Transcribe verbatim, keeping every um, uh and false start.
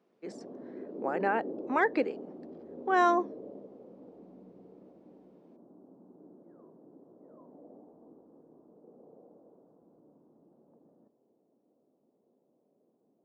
Why not marketing? Well,